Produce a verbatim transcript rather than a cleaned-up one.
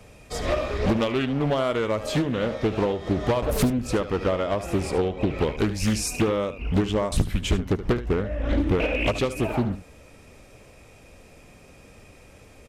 Dumnealui nu mai are rațiune pentru a ocupa funcția pe care astăzi o ocupă. Există deja suficiente pete pe această funcție.